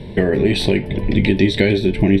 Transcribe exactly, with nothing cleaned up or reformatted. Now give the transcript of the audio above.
or at least like to get these guys to twenty